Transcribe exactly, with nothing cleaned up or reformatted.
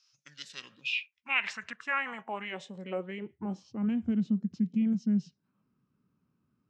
ενδιαφέροντος. Μάλιστα. Και ποια είναι η πορεία σου, δηλαδή? Μας ανέφερες ότι ξεκίνησες